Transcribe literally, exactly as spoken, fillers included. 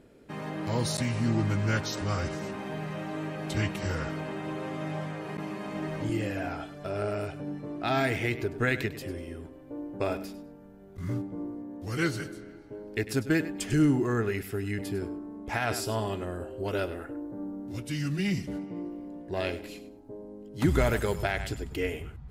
I'll see you in the next life. Take care. Yeah, uh... I hate to break it to you, but... Hmm? What is it? It's a bit too early for you to pass on or whatever. What do you mean? Like, you gotta go back to the game.